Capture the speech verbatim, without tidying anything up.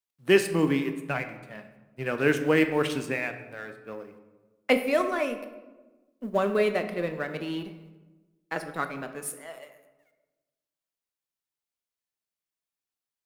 This movie, it's ninety ten. You know, there's way more Shazam than there is Billy. I feel like one way that could have been remedied, as we're talking about this,